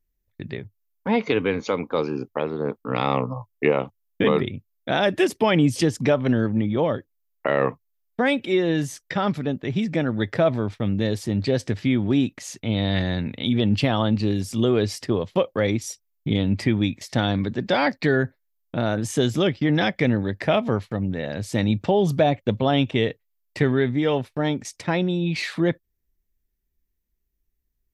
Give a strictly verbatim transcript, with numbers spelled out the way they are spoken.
to do. It could have been something because he's the president. I don't know. Yeah. Could but, be. Uh, at this point, he's just governor of New York. Uh, Frank is confident that he's going to recover from this in just a few weeks and even challenges Lewis to a foot race in two weeks' time. But the doctor uh, says, look, you're not going to recover from this. And he pulls back the blanket to reveal Frank's tiny shrimp